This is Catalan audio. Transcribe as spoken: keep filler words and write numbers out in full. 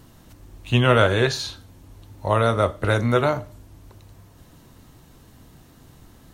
Quina hora és? Hora de prendre?